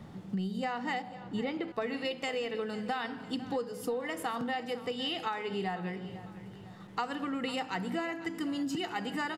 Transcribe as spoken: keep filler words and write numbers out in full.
மெய்யாக இரண்டு பழுவேட்டரையர்களும் தான் இப்போது சோழ சாம்ராஜ்யத்தையே ஆளுகிறார்கள். அவர்களுடைய அதிகாரத்துக்கு மிஞ்சிய அதிகாரம்